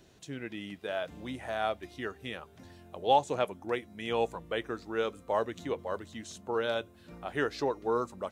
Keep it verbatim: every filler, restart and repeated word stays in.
opportunity that we have to hear him. Uh, we'll also have a great meal from Baker's Ribs Barbecue, a barbecue spread. Uh, hear a short word from Doctor